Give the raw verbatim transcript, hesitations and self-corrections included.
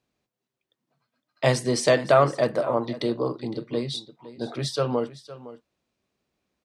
As they sat down at the only table in the place, the crystal merchant